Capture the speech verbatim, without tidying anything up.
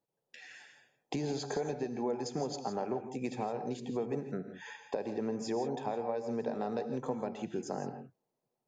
Dieses könne den Dualismus analog-digital nicht überwinden, da die Dimensionen teilweise miteinander inkompatibel seien.